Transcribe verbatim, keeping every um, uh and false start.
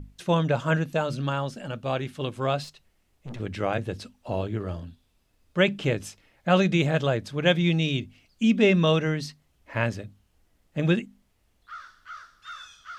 transformed one hundred thousand miles and a body full of rust into a drive that's all your own. Brake kits, L E D headlights, whatever you need, eBay Motors has it. And with